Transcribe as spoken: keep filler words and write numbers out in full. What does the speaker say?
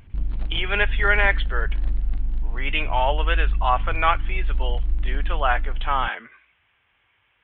Even if you're an expert, reading all of it is often not feasible due to lack of time.